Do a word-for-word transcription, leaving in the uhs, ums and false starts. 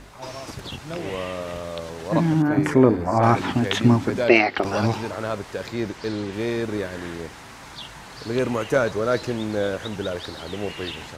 ورحب الله عن هذا التأخير الغير يعني الغير معتاد، ولكن الحمد لله على كل حال الأمور طيبة إن شاء الله.